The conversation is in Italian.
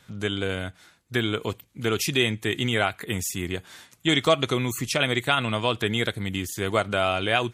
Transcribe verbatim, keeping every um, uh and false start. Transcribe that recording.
del, del, dell'Occidente in Iraq e in Siria. Io ricordo che un ufficiale americano una volta in Iraq mi disse: guarda, le auto